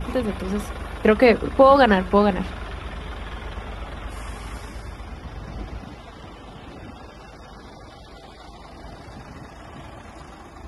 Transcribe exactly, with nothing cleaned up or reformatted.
Entonces, creo que puedo ganar, puedo ganar.